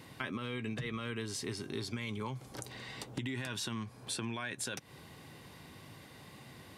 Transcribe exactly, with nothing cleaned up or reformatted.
Night mode and day mode is, is, is manual. You do have some, some lights up